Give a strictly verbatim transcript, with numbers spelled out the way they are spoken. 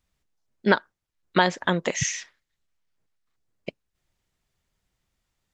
No, más antes.